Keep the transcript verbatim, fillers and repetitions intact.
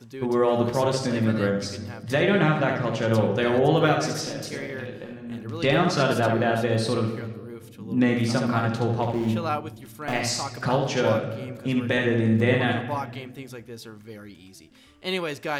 who were all the Protestant immigrants, they don't have that culture at all. They're all about success. The downside of that, without their sort of maybe some kind of tall poppy culture embedded in their name. Block game, things like this are very easy. Anyways, guys.